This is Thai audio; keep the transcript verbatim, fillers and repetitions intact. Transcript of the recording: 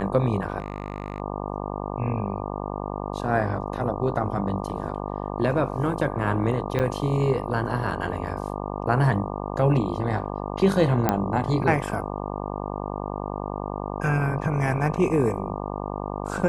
ก็มีนะครับอืมใช่ครับถ้าเราพูดตามความเป็นจริงครับแล้วแบบนอกจากงานเมเนเจอร์ที่ร้านอาหารอะไรเงี้ยครับร้านอาหารเกาหลีใช่ไหมครับพี่เคยทำงานหน้าที่อื่นใช่ครับอ่าทำงานหน้าที่อื่นเค